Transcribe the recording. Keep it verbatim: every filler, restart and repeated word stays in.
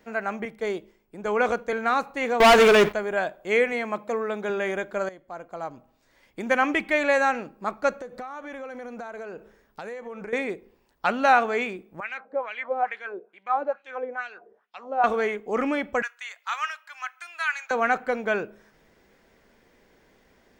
என்ற நம்பிக்கை இந்த உலகத்தில் நாஸ்திகவாதிகளை தவிர ஏனைய மக்கள் உள்ளங்களில் இருக்கிறதை பார்க்கலாம். இந்த நம்பிக்கையிலே தான் மக்கத்து காபிர்களும் இருந்தார்கள். அதே போன்று அல்லாஹ்வை வணக்க வழிபாடுகள் இபாதத்துகளினால் அல்லாஹ்வை ஒருமைப்படுத்தி அவனுக்கு மட்டும்தான் இந்த வணக்கங்கள்,